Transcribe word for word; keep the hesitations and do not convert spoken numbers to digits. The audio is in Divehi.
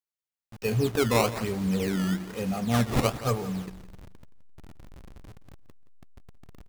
ދެހުތުބާކިޔުން އެއީ އެ ނަމާދު ރަކަވުމުން